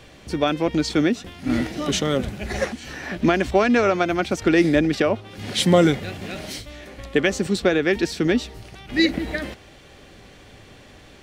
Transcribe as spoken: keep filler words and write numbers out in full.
zu beantworten ist für mich. Ja, bescheuert. Meine Freunde oder meine Mannschaftskollegen nennen mich auch. Schmalle. Der beste Fußballer der Welt ist für mich.